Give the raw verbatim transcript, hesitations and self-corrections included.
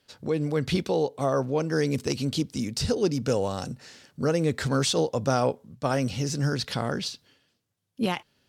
When when people are wondering if they can keep the utility bill on, running a commercial about buying his and hers cars. Yeah.